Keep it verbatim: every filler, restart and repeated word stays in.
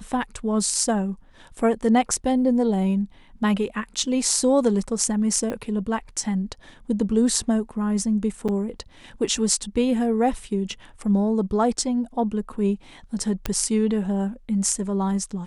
The fact was so, for at the next bend in the lane, Maggie actually saw the little semicircular black tent with the blue smoke rising before it, which was to be her refuge from all the blighting obloquy that had pursued her in civilized life.